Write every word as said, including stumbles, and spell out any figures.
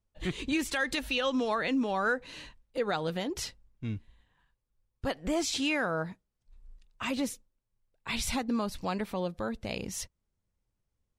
You start to feel more and more irrelevant. Hmm. But this year, I just, I just had the most wonderful of birthdays.